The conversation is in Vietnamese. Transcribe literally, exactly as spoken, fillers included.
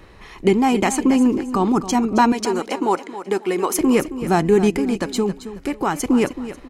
Đến nay đã xác minh có một trăm ba mươi trường hợp ép một được lấy mẫu xét nghiệm và đưa đi cách ly tập trung. Kết quả xét nghiệm